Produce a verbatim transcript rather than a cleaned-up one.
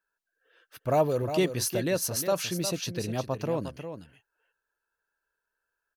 В правой руке пистолет с оставшимися четырьмя патронами.